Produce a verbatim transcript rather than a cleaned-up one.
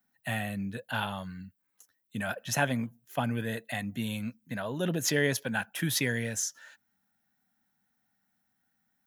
and um, you know, just having fun with it and being, you know, a little bit serious, but not too serious.